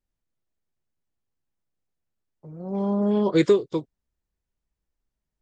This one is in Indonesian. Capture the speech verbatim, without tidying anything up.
Oh, itu tuh